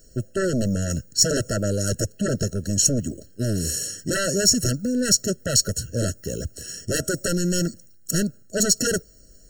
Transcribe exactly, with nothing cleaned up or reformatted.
toimimaan sillä tavalla, että työntekokin sujuu. Mm. Ja, ja sitten hän laskee paskat eläkkeelle. Ja tota, niin, hän osasi kertoa